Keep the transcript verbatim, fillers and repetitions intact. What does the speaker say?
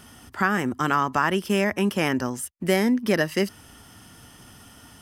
Prime on all body care and candles. Then get a fifty